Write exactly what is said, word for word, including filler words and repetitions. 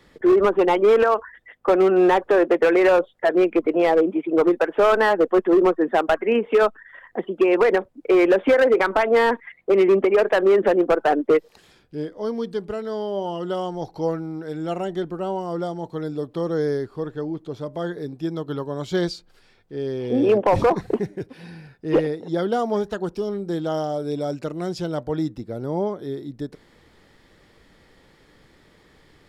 Estuvimos en Añelo con un acto de petroleros también que tenía veinticinco mil personas, después estuvimos en San Patricio, así que bueno, eh, los cierres de campaña en el interior también son importantes. Eh, hoy muy temprano hablábamos con, en el arranque del programa hablábamos con el doctor eh, Jorge Augusto Zapag, entiendo que lo conocés. Eh, sí, un poco. eh, y hablábamos de esta cuestión de la, de la alternancia en la política, ¿no? Eh, y te